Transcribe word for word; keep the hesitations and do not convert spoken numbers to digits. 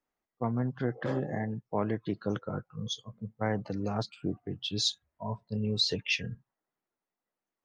Commentary and political cartoons occupy the last few pages of the news section.